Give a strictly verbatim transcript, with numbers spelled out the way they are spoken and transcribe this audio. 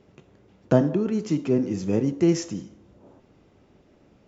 Tandoori Chicken is very tasty